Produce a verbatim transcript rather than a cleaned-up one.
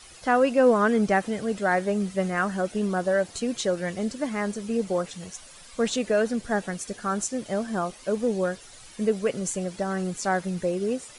Towie go on indefinitely driving the now healthy mother of two children into the hands of the abortionist, where she goes in preference to constant ill health, overwork, and the witnessing of dying and starving babies.